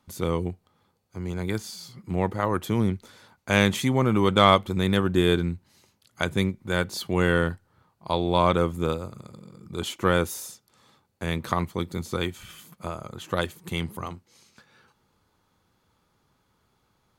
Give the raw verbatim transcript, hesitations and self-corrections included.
So, I mean, I guess more power to him. And she wanted to adopt, and they never did. And I think that's where a lot of the the stress and conflict and strife, uh, strife came from.